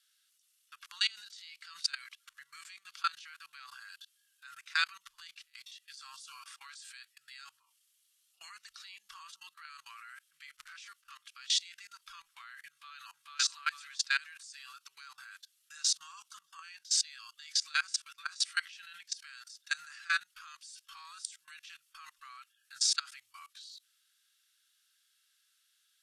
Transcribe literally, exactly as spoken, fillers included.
The pulley in the T comes out, removing the plunger of the wellhead, and the cabin pulley cage is also a force fit in the elbow. Or the clean potable groundwater can be pressure pumped by sheathing the pump wire in vinyl, slide through a standard seal at the wellhead. This small compliant seal leaks less with less friction and expense than the hand pump's polished rigid pump rod and stuffing box.